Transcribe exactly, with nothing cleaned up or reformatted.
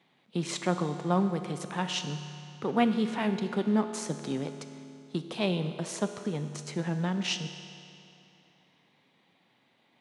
He struggled long with his passion, but when he found he could not subdue it, he came a suppliant to her mansion.